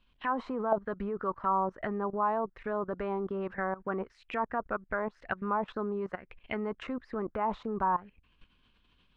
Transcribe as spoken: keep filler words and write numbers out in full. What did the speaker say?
How she loved the bugle calls and the wild thrill the band gave her when it struck up a burst of martial music and the troops went dashing by.